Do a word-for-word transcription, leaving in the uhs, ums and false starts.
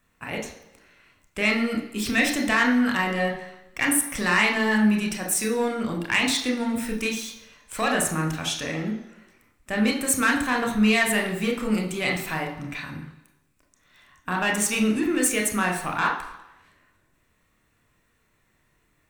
Denn ich möchte dann eine ganz kleine Meditation und Einstimmung für dich vor das Mantra stellen, damit das Mantra noch mehr seine Wirkung in dir entfalten kann. Aber deswegen üben wir es jetzt mal vorab.